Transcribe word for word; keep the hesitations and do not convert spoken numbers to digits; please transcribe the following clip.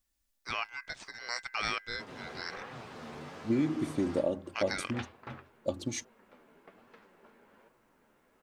Büyük bir fildi. At- altmış altmış